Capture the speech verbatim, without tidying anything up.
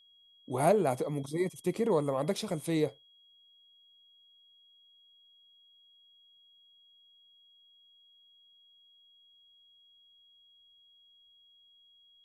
وهل هتبقى مجزيه تفتكر ولا ما عندكش خلفيه؟